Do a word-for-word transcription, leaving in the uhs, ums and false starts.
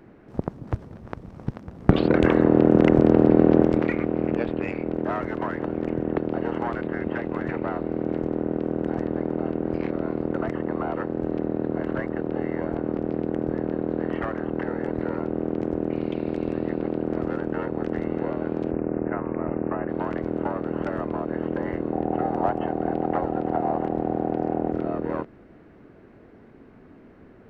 Yes, Dean. Uh, good morning. I just wanted to check with you about, I think about the, uh, the Mexican matter. I think that the, uh, the, the shortest period uh, that you could uh, really do it would be uh, come uh, Friday morning for the ceremony, staying through luncheon at the president's house. Uh,